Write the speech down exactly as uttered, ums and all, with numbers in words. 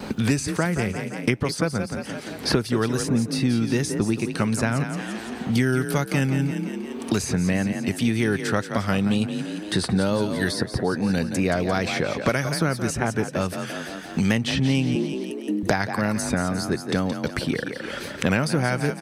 this Friday, April seventh. So if you are listening to this the week it comes out, you're fucking... Listen, man, if you hear a truck behind me, just know you're supporting a D I Y show. But I also have this habit of mentioning background sounds that don't appear. And I also have it